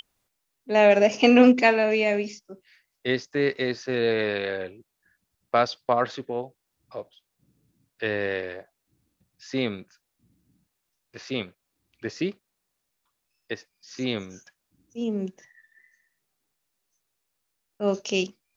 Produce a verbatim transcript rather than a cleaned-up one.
La verdad es que nunca lo había visto. Este es el past participle of eh, seemed. The seemed. The see es seemed. Seemed. Ok.